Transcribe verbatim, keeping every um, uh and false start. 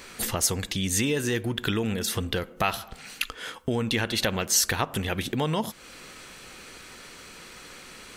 Fassung, die sehr, sehr gut gelungen ist von Dirk Bach. Und die hatte ich damals gehabt und die habe ich immer noch.